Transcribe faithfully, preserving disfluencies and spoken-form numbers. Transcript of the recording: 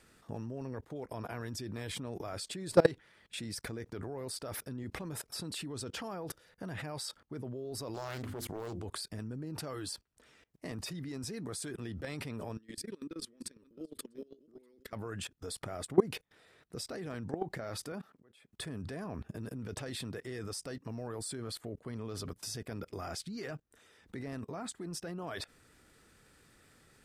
On Morning Report on R N Z National last Tuesday, she's collected royal stuff in New Plymouth since she was a child in a house where the walls are lined with royal books and mementos. And T V N Z were certainly banking on New Zealanders wanting wall-to-wall royal coverage this past week. The state-owned broadcaster, which turned down an invitation to air the state memorial service for Queen Elizabeth the Second last year, began last Wednesday night.